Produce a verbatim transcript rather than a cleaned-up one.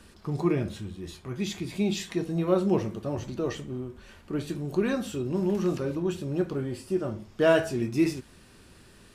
конкуренцию здесь. Практически технически это невозможно, потому что для того, чтобы провести конкуренцию, ну, нужно, так, допустим, мне провести там пять или десять